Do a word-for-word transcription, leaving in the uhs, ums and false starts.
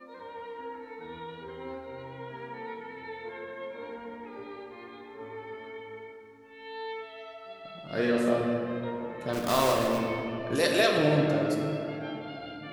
ايوه فاهم. كان اه يعني لا- لعبه ممتع بصراحة.